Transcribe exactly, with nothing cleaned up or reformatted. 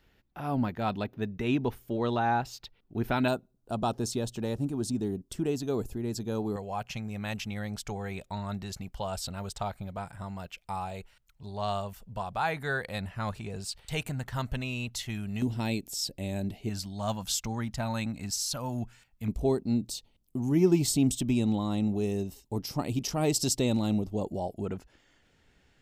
oh my God, like the day before last. We found out about this yesterday. I think it was either two days ago or three days ago. We were watching the Imagineering story on Disney Plus, and I was talking about how much I love Bob Iger and how he has taken the company to new heights, and his love of storytelling is so important. Really seems to be in line with, or try, he tries to stay in line with what Walt would have